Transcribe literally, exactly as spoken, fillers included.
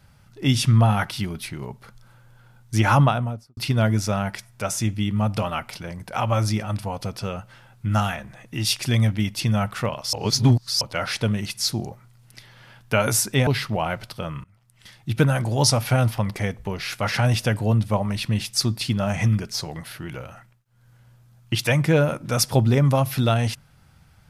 Ich mag YouTube. Sie haben einmal zu Tina gesagt, dass sie wie Madonna klingt, aber sie antwortete, nein, ich klinge wie Tina Cross. Da stimme ich zu. Da ist eher Bush-Vibe drin. Ich bin ein großer Fan von Kate Bush, wahrscheinlich der Grund, warum ich mich zu Tina hingezogen fühle. Ich denke, das Problem war vielleicht,